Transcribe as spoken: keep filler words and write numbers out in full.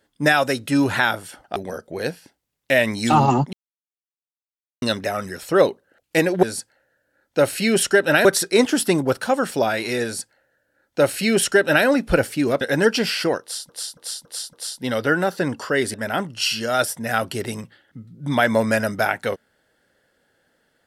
Now, they do have to work with, and you uh-huh. them down your throat. And it was the few script, and I, what's interesting with Coverfly is the few script, and I only put a few up, and they're just shorts. You know, they're nothing crazy. Man, I'm just now getting my momentum back.